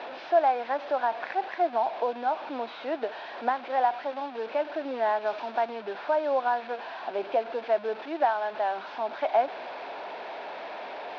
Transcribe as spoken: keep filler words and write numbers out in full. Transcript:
Le soleil restera très présent au nord comme au sud, malgré la présence de quelques nuages accompagnés de foyers orageux avec quelques faibles pluies vers l'intérieur centre et est.